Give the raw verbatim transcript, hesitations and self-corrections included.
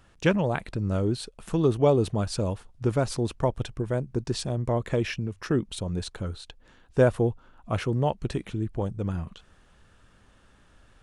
General Acton knows, full as well as myself, the vessels proper to prevent the disembarkation of troops on this coast. Therefore, I shall not particularly point them out.